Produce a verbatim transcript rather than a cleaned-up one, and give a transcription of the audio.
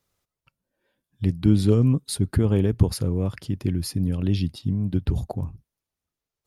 Les deux hommes se querellaient pour savoir qui était le seigneur légitime de Tourcoing.